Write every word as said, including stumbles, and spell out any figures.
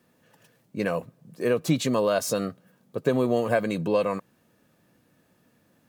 you know, it'll teach him a lesson, but then we won't have any blood on